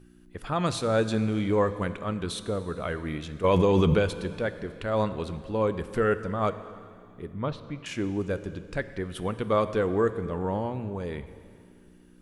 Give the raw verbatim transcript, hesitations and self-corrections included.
If homicides in New York went undiscovered, I reasoned, although the best detective talent was employed to ferret them out, it must be true that the detectives went about their work in the wrong way.